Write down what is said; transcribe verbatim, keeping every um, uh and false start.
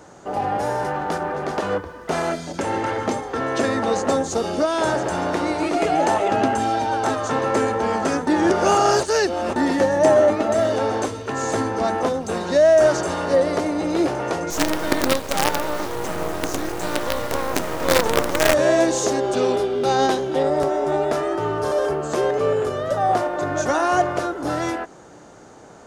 Came as no surprise to me. That you bring me in the roses, yeah. It seemed like only yesterday. She made a vow, she never go away. She took my hand, she tried to make